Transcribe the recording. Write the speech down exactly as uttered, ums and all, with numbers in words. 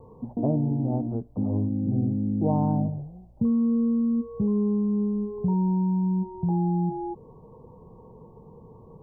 and he never told me why.